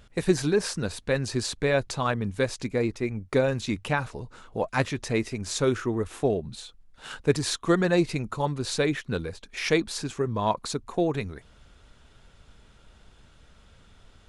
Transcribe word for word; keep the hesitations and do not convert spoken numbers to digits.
If his listener spends his spare time investigating Guernsey cattle or agitating social reforms, the discriminating conversationalist shapes his remarks accordingly.